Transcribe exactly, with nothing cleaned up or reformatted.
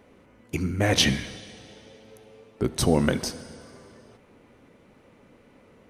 Imagine the torment